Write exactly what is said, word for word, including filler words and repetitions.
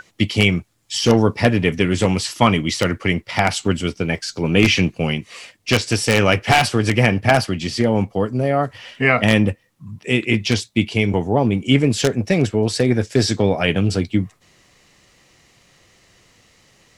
became so repetitive that it was almost funny. We started putting passwords with an exclamation point just to say, like, passwords again, passwords. You see how important they are? Yeah. And it, it just became overwhelming. Even certain things, we'll say the physical items, like you